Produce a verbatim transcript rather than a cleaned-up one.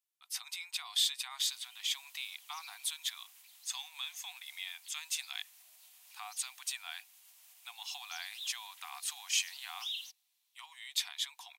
曾经叫释迦世尊的兄弟阿难尊者从门缝里面钻进来，他钻不进来，那么后来就打坐悬崖，由于产生恐